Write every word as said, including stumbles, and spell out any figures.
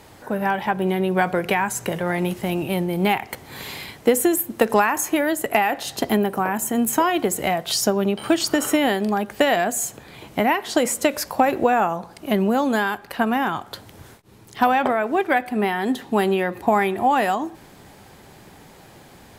without having any rubber gasket or anything in the neck. This is, the glass here is etched and the glass inside is etched. So when you push this in like this, it actually sticks quite well and will not come out. However, I would recommend when you're pouring oil